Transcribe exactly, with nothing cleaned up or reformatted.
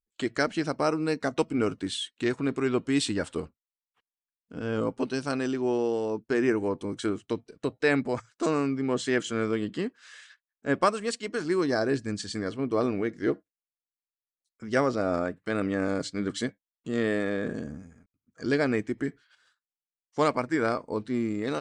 και κάποιοι θα πάρουν κατόπιν εορτής και έχουν προειδοποιήσει γι' αυτό. Ε, οπότε θα είναι λίγο περίεργο το, ξέρω, το, το tempo των δημοσίευσεων εδώ και εκεί. Ε, πάντως, μιας και είπες λίγο για Resident σε συνδυασμό με το Alan Wake δύο, διάβαζα εκεί πέρα μια συνέντευξη και λέγανε οι τύποι φορά παρτίδα ότι ένα